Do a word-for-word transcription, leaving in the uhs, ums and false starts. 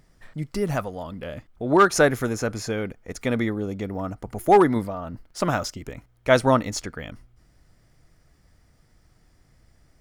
You did have a long day. Well, we're excited for this episode. It's going to be a really good one. But before we move on, some housekeeping. Guys, we're on Instagram.